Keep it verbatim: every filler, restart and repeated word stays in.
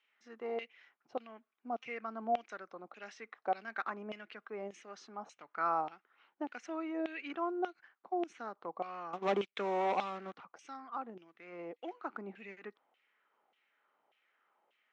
ずで、その、ま、定番のモーツァルトのクラシックからなんかアニメの曲演奏しますとか、なんかそういういろんなコンサートが割とあの、たくさんあるので、音楽に触れる